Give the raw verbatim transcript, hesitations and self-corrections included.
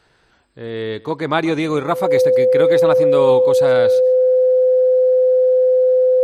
Eh, Coque, Mario, Diego y Rafa, que, este, que creo que están haciendo cosas...